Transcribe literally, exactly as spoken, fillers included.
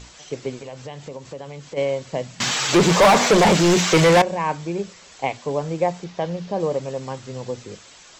che vedi la gente completamente, cioè, dei cose mai viste, inenarrabili. Ecco, quando i gatti stanno in calore me lo immagino così.